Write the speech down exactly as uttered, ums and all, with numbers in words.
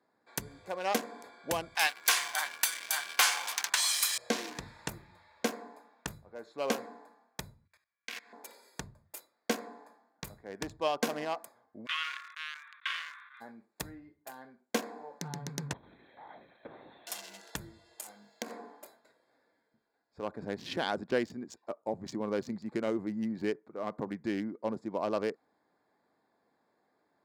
Coming up, one and. Okay, slower. Okay, this bar coming up. One and three and four and, and three and four. So like I say, shout out to Jason. It's obviously one of those things you can overuse it, but I probably do, honestly, but I love it.